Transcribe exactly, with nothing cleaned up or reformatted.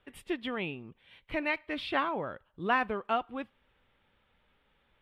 It's to dream. Connect the shower. Lather up with